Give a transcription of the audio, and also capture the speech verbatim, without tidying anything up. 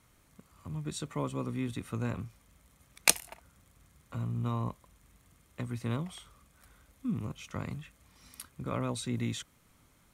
I'm a bit surprised why they've used it for them and not everything else. Hmm, that's strange. We've got our L C D